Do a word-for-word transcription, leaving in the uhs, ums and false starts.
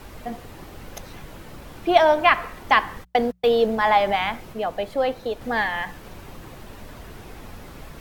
พี่เอิร์กอยากจัดเป็นธีมอะไรไหมเดี๋ยวไปช่วยคิดมา